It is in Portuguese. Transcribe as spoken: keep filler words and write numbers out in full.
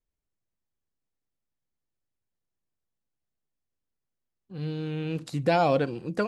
Hum, que da hora. Então,